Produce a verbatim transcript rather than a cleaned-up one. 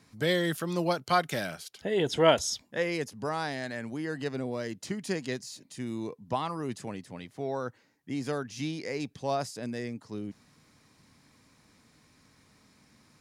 Barry from the What Podcast. Hey, it's Russ. Hey, it's Brian, and we are giving away two tickets to Bonnaroo twenty twenty-four. These are G A plus, and they include